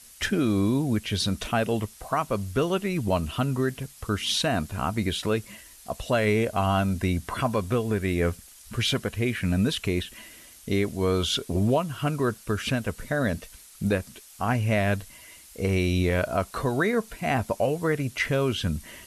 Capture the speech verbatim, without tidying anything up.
two, which is entitled Probability one hundred percent. Obviously, a play on the probability of precipitation. In this case, it was one hundred percent apparent that I had a, a career path already chosen